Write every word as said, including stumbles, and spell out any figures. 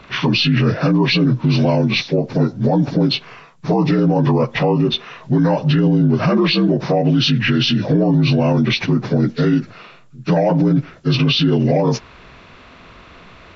from C J Henderson, who's allowing just four point one points per game on direct targets. When not dealing with Henderson, we'll probably see J C Horn, who's allowing just three point eight. Godwin is going to see a lot of